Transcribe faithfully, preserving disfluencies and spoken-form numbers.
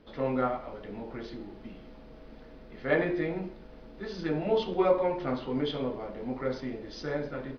stronger our democracy will be. If anything, this is a most welcome transformation of our democracy in the sense that it